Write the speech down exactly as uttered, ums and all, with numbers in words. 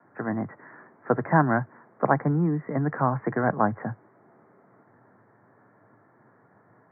in it for the camera that I can use in the car cigarette lighter.